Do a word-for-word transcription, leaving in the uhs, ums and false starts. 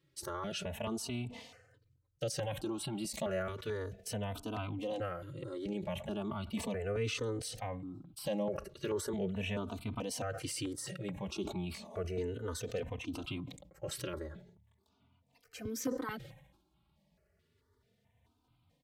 stáž ve Francii. Ta cena, kterou jsem získal já, to je cena, která je udělená jiným partnerem I T for Innovations a cenou, kterou jsem obdržel, tak je padesát tisíc výpočetních hodin na superpočítači v Ostravě. K čemu se právě?